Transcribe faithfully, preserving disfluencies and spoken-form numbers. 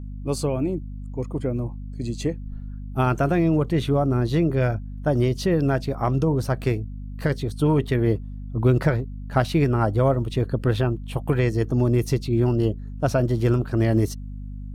老师你过过着呢自己吃啊当然我这需要拿这个但你吃那就俺们都是给开始做这个滚开开始那叫我们去个不是chocolate这么你吃用的那三节节目可能你